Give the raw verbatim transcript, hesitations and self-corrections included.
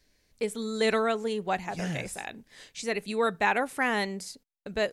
is literally what Heather yes. Gay said. She said, if you were a better friend, but